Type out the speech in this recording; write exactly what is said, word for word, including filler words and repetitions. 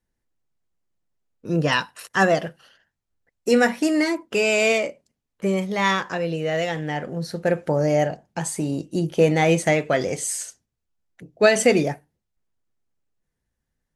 Ya, a ver, imagina que tienes la habilidad de ganar un superpoder así y que nadie sabe cuál es. ¿Cuál sería?